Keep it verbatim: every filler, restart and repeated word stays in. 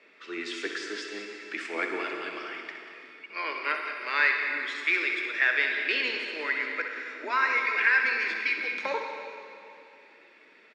Please fix this thing before I go out of my mind. Oh, not that my bruised feelings would have any meaning for you, but why are you having these people poke